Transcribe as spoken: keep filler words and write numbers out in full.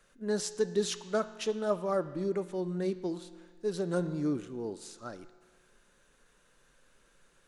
Witness the destruction of our beautiful Naples is an unusual sight.